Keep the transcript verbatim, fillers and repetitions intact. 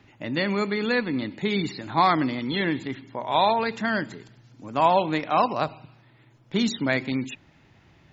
And then we'll be living in peace and harmony and unity for all eternity with all the other peacemaking